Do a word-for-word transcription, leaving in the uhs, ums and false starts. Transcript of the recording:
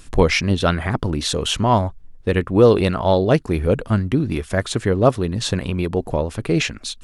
portion is unhappily so small that it will in all likelihood undo the effects of your loveliness and amiable qualifications.